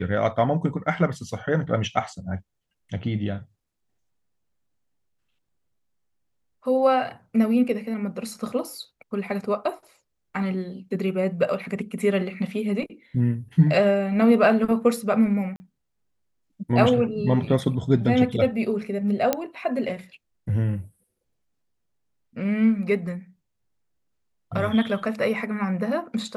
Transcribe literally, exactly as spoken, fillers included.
كتير، هي طعمها ممكن يكون احلى بس صحيا تبقى مش احسن عادي. اكيد يعني. هو ناويين كده كده لما الدراسة تخلص كل حاجة توقف عن التدريبات بقى والحاجات الكتيرة اللي احنا فيها دي. مم. آه ناوية بقى اللي هو كورس بقى من ماما. ماما مش أول ماما بتعرف تطبخ جدا زي ما الكتاب شكلها. بيقول كده من الأول لحد الآخر. مم. امم جدا. أراهنك لو ماشي. كلت أي حاجة من عندها مش